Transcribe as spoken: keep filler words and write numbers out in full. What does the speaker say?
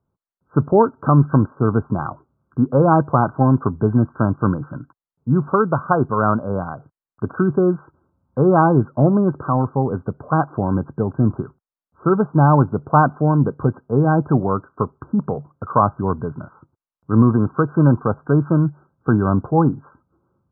Support comes from ServiceNow, the A I platform for business transformation. You've heard the hype around A I. The truth is, A I is only as powerful as the platform it's built into. ServiceNow is the platform that puts A I to work for people across your business, removing friction and frustration for your employees.